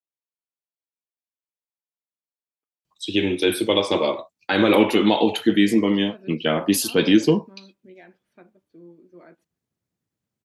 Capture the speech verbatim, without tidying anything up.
Zu jedem selbst überlassen, aber einmal Auto, immer Auto gewesen bei mir. Also Und ja, wie ist es bei dir so? erstmal mega interessant, was du so als